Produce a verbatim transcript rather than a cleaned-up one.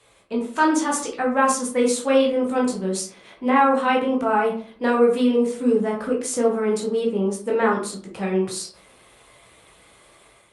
In fantastic arrases they swayed in front of us, now hiding by, now revealing through their quicksilver interweavings the mounts of the cones.